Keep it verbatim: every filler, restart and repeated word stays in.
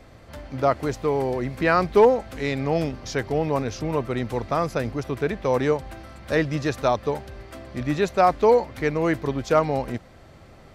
da questo impianto, e non secondo a nessuno per importanza in questo territorio, è il digestato. Il digestato che noi produciamo in